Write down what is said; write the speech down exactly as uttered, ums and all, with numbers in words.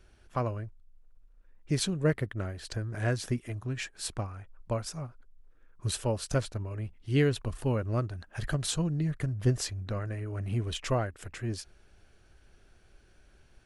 Following, he soon recognized him as the English spy Barsad, whose false testimony years before in London had come so near convincing Darnay when he was tried for treason.